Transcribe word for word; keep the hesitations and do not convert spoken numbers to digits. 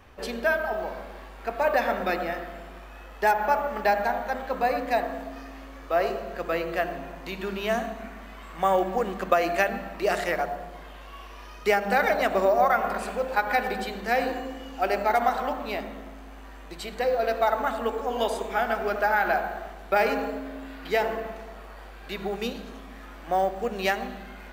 Cintaan Allah kepada hambanya dapat mendatangkan kebaikan, baik kebaikan di dunia maupun kebaikan di akhirat. Di antaranya bahwa orang tersebut akan dicintai oleh para makhluknya, dicintai oleh para makhluk Allah Subhanahu wa ta'ala, baik yang di bumi maupun yang